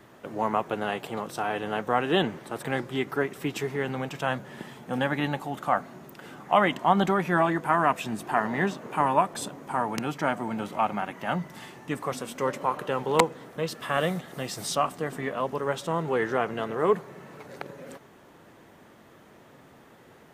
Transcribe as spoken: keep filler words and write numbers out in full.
warm up, and then I came outside and I brought it in. So it's going to be a great feature here in the wintertime. You'll never get in a cold car. Alright, on the door here are all your power options: power mirrors, power locks, power windows, driver windows automatic down. You of course have storage pocket down below, nice padding, nice and soft there for your elbow to rest on while you're driving down the road.